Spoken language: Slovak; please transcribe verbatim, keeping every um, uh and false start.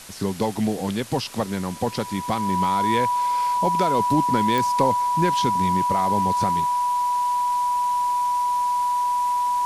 Sil dogmu o nepoškvrnenom počatí Panny Márie obdaril pútne miesto nevšednými právomocami.